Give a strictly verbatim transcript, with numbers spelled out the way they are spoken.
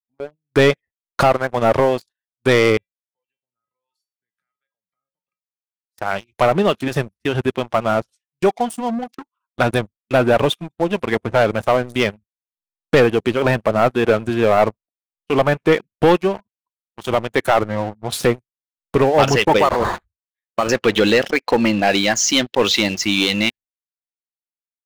de carne con arroz, de... O sea, para mí no tiene sentido ese tipo de empanadas. Yo consumo mucho las de, las de arroz con pollo porque, pues, a ver, me saben bien. Pero yo pienso que las empanadas deberían de llevar solamente pollo o solamente carne, o no sé, pero o muy poco pues, arroz. Parce, pues yo les recomendaría cien por ciento, si viene